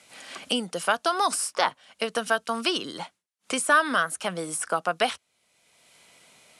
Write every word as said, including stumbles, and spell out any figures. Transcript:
Inte för att de måste, utan för att de vill. Tillsammans kan vi skapa bättre